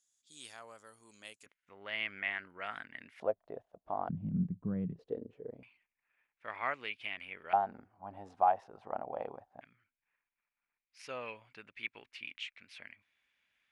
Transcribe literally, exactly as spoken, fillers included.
He, however, who maketh the lame man run, inflicteth upon him the greatest injury. For hardly can he run when his vices run away with him. So did the people teach concerning